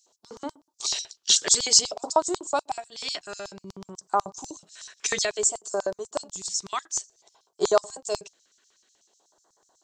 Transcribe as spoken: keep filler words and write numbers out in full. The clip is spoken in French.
J'ai entendu une fois parler euh, à un cours qu'il y avait cette euh, méthode du SMART. Et en fait, euh,